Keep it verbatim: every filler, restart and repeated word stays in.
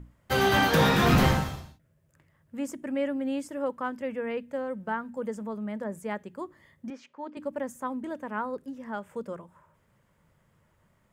Vice-Primeiro-Ministro ou Country Director Banco de Desenvolvimento Asiático discute cooperação bilateral e futuro.